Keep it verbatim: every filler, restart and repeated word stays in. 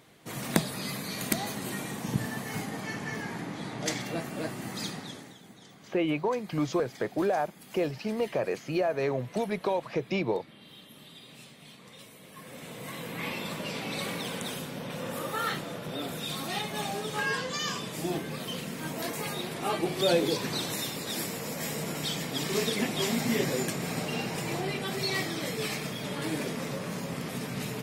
Se llegó incluso a especular que el filme carecía de un público objetivo.